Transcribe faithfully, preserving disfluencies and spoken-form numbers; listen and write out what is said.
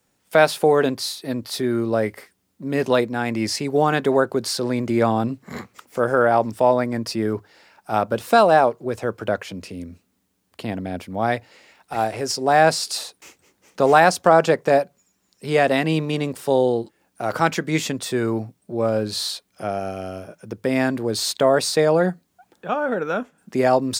fast forward in, into like mid late nineties, he wanted to work with Celine Dion for her album Falling Into You, uh, but fell out with her production team. Can't imagine why. Uh, his last, the last project that he had any meaningful uh, contribution to was uh, the band was Star Sailor. Oh, I heard of that. The album